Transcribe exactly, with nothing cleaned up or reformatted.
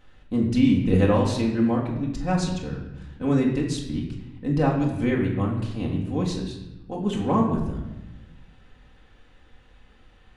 Indeed, they had all seemed remarkably taciturn, and when they did speak, endowed with very uncanny voices. What was wrong with them?